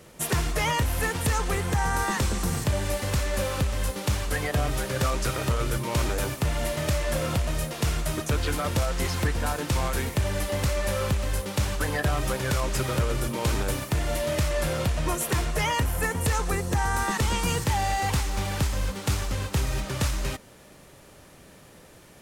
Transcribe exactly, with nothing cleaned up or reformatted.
Bring it on, bring it on to the early morning. We're touching our bodies, freak out and party. Bring it on, bring it on to the early morning. We'll stop dancing till we die, baby.